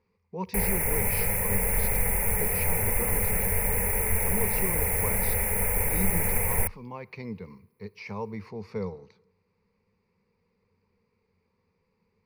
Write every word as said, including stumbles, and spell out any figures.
What is your wish? I asked. It shall be granted you. And what's your request? Even to half of my kingdom, it shall be fulfilled.